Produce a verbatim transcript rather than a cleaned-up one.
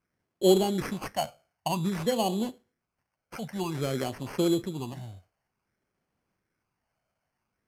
Oradan bir şey çıkar. Ama biz devamlı çok iyi oyuncular gelsin. Söyleti bulalım. Evet.